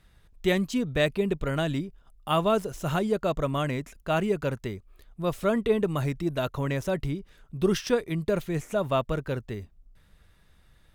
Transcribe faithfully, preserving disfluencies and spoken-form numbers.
त्यांची बॅकएंड प्रणाली आवाज सहाय्यकाप्रमाणेच कार्य करते व फ्रंटएंड माहिती दाखवण्यासाठी दृश्य इंटरफेसचा वापर करते.